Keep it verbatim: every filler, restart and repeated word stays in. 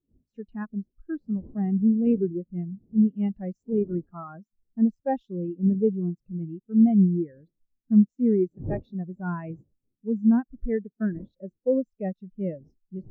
Mister Tappan's personal friend who labored with him in the anti-slavery cause, and especially in the Vigilance Committee for many years, from serious affection of his eyes, was not prepared to furnish as full a sketch of his, Mister